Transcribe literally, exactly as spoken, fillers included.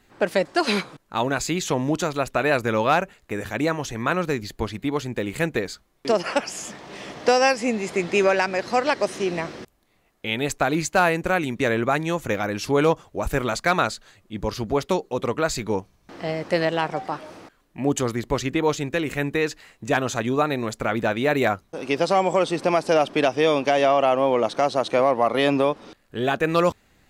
Perfecto. Aún así, son muchas las tareas del hogar que dejaríamos en manos de dispositivos inteligentes. Todas, todas sin distintivo. La mejor, la cocina. En esta lista entra limpiar el baño, fregar el suelo o hacer las camas. Y por supuesto, otro clásico. Eh, tender la ropa. Muchos dispositivos inteligentes ya nos ayudan en nuestra vida diaria. Quizás a lo mejor el sistema este de aspiración que hay ahora nuevo en las casas, que vas barriendo. La tecnología